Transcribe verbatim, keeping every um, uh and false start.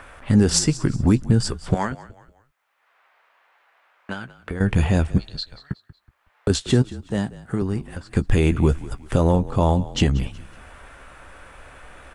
and the secret weakness of Corinth not bear to have me discovered was just that early escapade with a fellow called Jimmy.